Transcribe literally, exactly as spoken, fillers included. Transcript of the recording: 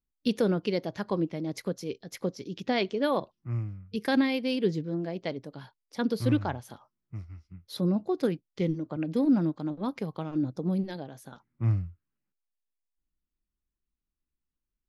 糸の切れたタコみたいにあちこちあちこち行きたいけど、うん、行かないでいる自分がいたりとかちゃんとするからさ、うんうんうん、そのこと言ってんのかな、どうなのかな、わけわからんなと思いながらさ、うん、